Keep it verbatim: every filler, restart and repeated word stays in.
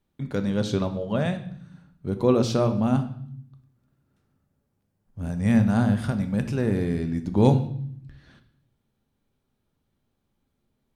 כנראה של המורה, וכל השאר מה? מעניין, אה? איך אני מת לדגום?